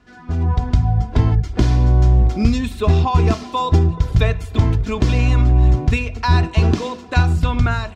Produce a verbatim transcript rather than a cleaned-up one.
Nu så har jag fått fett stort problem. Det är en gåta som är